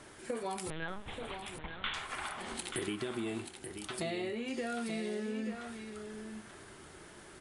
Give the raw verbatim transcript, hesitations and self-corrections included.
Come on now. Come on now. Eddie W. Eddie W. Eddie W. Eddie W.